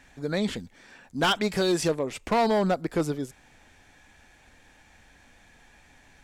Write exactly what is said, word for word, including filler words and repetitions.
the nation. Not because of his promo, not because of his